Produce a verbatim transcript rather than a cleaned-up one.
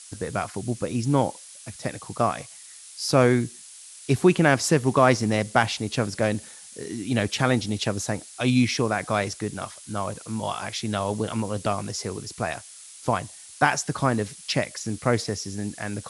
a bit about football, but he's not a technical guy. So if we can have several guys in there bashing each other's going, you know, challenging each other, saying, are you sure that guy is good enough? No, I'm not actually, no, I'm not going to die on this hill with this player. Fine. That's the kind of checks and processes and, and the